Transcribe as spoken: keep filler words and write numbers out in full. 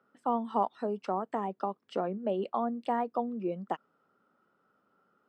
放學去咗大角嘴美安街公園等